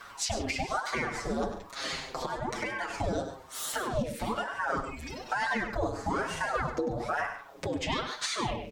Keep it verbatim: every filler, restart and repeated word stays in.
就是二河，宽推的河，幸福的河，把这过河还要渡河，不知海。